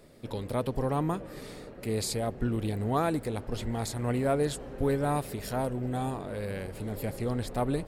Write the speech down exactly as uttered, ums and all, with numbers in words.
El contrato programa que sea plurianual y que en las próximas anualidades pueda fijar una eh, financiación estable